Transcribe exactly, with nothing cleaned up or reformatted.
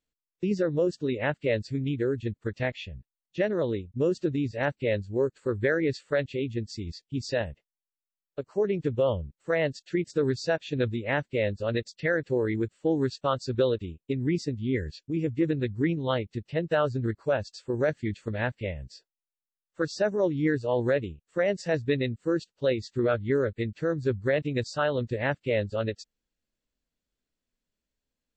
These are mostly Afghans who need urgent protection. Generally, most of these Afghans worked for various French agencies, he said. According to Bone, France treats the reception of the Afghans on its territory with full responsibility. In recent years, we have given the green light to ten thousand requests for refuge from Afghans. For several years already, France has been in first place throughout Europe in terms of granting asylum to Afghans on its